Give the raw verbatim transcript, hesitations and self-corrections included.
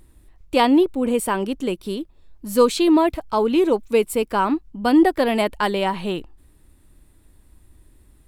त्यांनी पुढे सांगितले की, जोशीमठ औली रोपवेचे काम बंद करण्यात आले आहे.